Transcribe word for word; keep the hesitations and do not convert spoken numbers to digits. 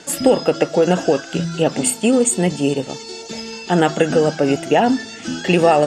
восторг от такой находки и опустилась на дерево. Она прыгала по ветвям, клевала